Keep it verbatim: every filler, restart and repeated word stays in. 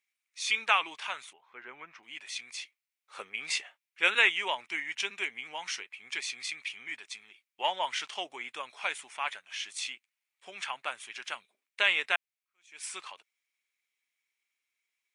新大陆探索和人文主义的兴起。很明显，人类以往对于针对冥王水平这行星频率的经历，往往是透过一段快速发展的时期，通常伴随着战鼓，但也带科学思考的。